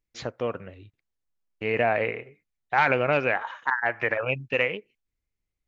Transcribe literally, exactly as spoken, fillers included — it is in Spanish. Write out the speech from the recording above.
Saturday, que era, eh, ah, lo conoces, ah, tremendo,